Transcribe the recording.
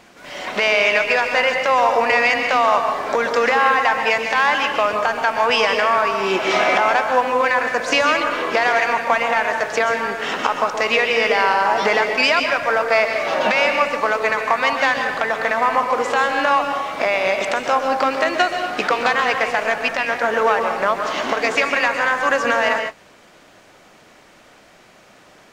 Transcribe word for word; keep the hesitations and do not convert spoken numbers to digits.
De lo que iba a ser esto un evento cultural, ambiental y con tanta movida, ¿no? Y la verdad que hubo muy buena recepción y ahora veremos cuál es la recepción a posteriori de la, de la actividad, pero por lo que vemos y por lo que nos comentan con los que nos vamos cruzando, eh, están todos muy contentos y con ganas de que se repita en otros lugares, ¿no? Porque siempre la zona sur es una de las